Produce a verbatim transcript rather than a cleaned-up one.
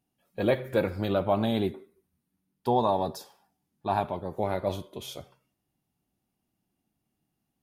Elekter, mille paneelid toodavad, läheb aga kohe kasutusse.